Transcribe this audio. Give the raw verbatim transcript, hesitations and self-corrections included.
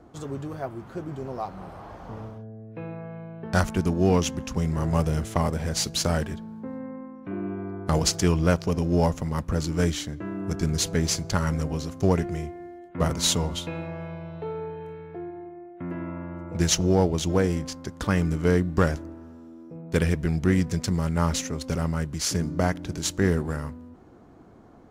that we do have, we could be doing a lot more. After the wars between my mother and father had subsided, I was still left with a war for my preservation within the space and time that was afforded me by the source. This war was waged to claim the very breath that had been breathed into my nostrils, that I might be sent back to the spirit realm